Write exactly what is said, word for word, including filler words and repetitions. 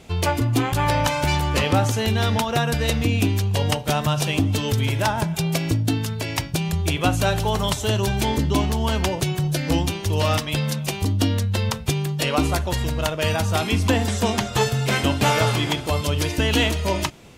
Te vas a enamorar de mí como jamás en tu vida y vas a conocer un mundo nuevo junto a mí. Te vas a acostumbrar, verás, a mis besos y no podrás vivir cuando yo esté lejos.